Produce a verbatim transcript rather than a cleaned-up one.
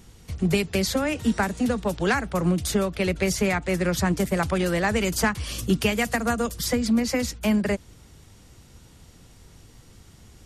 de P S O E y Partido Popular, por mucho que le pese a Pedro Sánchez el apoyo de la derecha y que haya tardado seis meses en... Re-